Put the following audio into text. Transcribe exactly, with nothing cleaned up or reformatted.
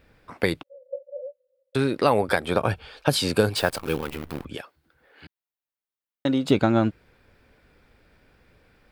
被，就是让我感觉到，哎、欸，他其实跟其他长辈完全不一样。理解刚刚